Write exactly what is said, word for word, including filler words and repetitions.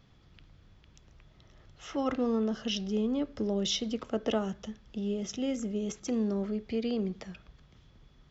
формула нахождения площади квадрата если известен новый периметр